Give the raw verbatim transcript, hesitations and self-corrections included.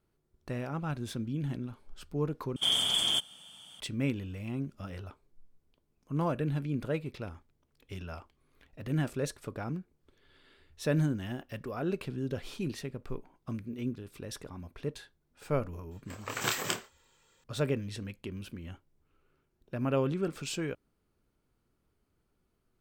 Da jeg arbejdede som vinhandler, spurgte kunden optimale læring og alder. Hvornår er den her vin drikkeklar? Eller er den her flaske for gammel? Sandheden er, at du aldrig kan vide dig helt sikker på, om den enkelte flaske rammer plet, før du har åbnet den. Og så kan den ligesom ikke gemmes mere. Lad mig dog alligevel forsøge